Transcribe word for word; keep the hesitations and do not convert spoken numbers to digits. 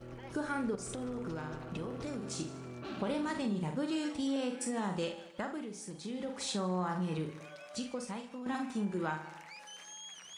フハンドストロークは両手打ち。これまでに ダブリューティーエー ツアーでダブルスじゅうろく勝を挙げる。自己最高ランキングは